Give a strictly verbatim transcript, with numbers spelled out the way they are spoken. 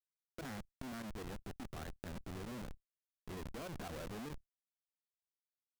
fifty-five cents a unit. It does, however,